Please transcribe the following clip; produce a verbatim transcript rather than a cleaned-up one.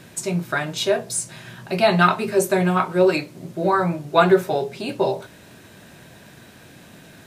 friendships. Again, not because they're not really warm, wonderful people,